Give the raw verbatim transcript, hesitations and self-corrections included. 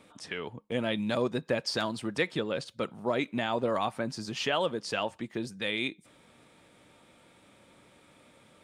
to. And I know that that sounds ridiculous, but right now their offense is a shell of itself because they